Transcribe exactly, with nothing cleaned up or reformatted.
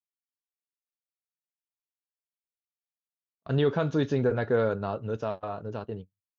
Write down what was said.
啊，你有看最近的那个哪哪吒哪吒电影？